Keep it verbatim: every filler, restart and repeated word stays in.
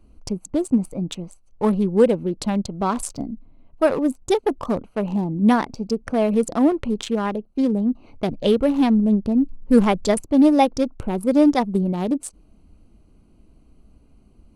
his business interests, or he would have returned to Boston, for it was difficult for him not to declare his own patriotic feeling that Abraham Lincoln, who had just been elected President of the United States,